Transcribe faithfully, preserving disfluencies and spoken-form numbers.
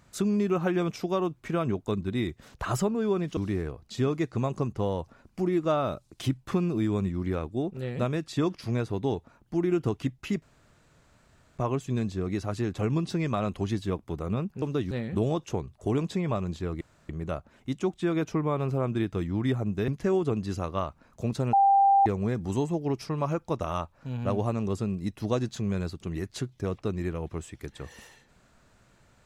승리를 하려면 추가로 필요한 요건들이 다선 의원이 좀 유리해요. 지역에 그만큼 더 뿌리가 깊은 의원이 유리하고 네. 그다음에 지역 중에서도 뿌리를 더 깊이 박을 수 있는 지역이 사실 젊은 층이 많은 도시 지역보다는 좀 더 네. 농어촌, 고령층이 많은 지역입니다. 이쪽 지역에 출마하는 사람들이 더 유리한데 김태호 전 지사가 공천을 경우에 무소속으로 출마할 거다라고 음. 하는 것은 이 두 가지 측면에서 좀 예측되었던 일이라고 볼 수 있겠죠.